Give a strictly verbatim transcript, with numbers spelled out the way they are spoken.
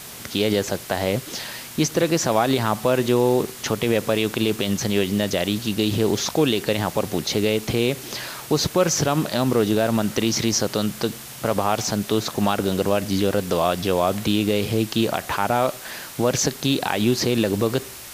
किया जा सकता है। इस तरह के सवाल यहाँ पर जो छोटे व्यापारियों के लिए पेंशन योजना जारी की गई है उसको लेकर यहाँ पर पूछे गए थे। उस पर श्रम एवं रोजगार मंत्री श्री स्वतंत्र प्रभार संतोष कुमार गंगवार जी द्वारा जवाब दिए गए हैं कि अठारह वर्ष की आयु से लगभग